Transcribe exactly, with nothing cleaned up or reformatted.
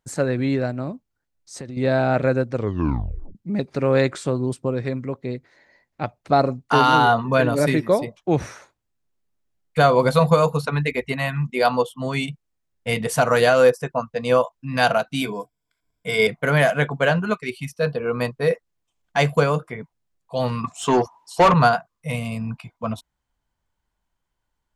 esa de vida, ¿no? Sería Red Dead Redemption, Metro Exodus, por ejemplo, que aparte de, Ah, de lo bueno, sí, sí, sí. gráfico, uff, Claro, porque son juegos justamente que tienen, digamos, muy eh, desarrollado este contenido narrativo. Eh, pero mira, recuperando lo que dijiste anteriormente, hay juegos que con su forma en que, bueno,